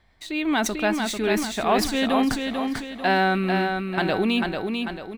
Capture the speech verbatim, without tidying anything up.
geschrieben, also klassische juristische Ausbildung, Ausbildung ähm, ähm, an der Uni, an der Uni, an der Uni.